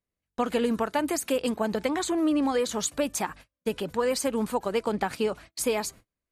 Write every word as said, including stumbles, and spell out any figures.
Porque lo importante es que en cuanto tengas un mínimo de sospecha de que puede ser un foco de contagio, seas